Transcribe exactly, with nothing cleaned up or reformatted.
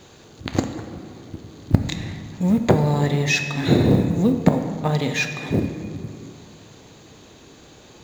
Выпала орешка, выпал орешка.